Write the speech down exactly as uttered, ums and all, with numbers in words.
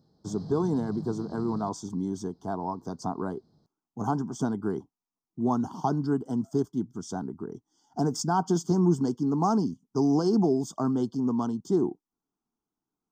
is a billionaire because of everyone else's music catalog. That's not right. one hundred percent agree. one hundred fifty percent agree. And it's not just him who's making the money. The labels are making the money too.